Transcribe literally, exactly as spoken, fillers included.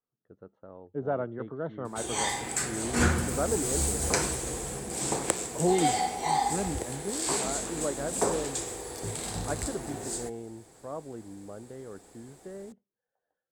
because that's how. Is that on your progression you. or my progression? Because I'm in the ending. Holy, you're in the ending? Uh, like I've been, I could have beat the game probably Monday or Tuesday,